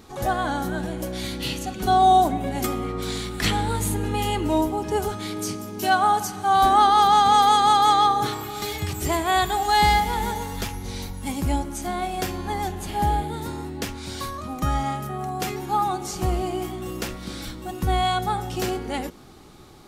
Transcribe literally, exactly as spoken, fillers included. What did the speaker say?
이제 몰래 가슴이 모두 찢겨져. 그대는 왜 내 곁에 있는데 더 외로운 건지 왜 내만 기댈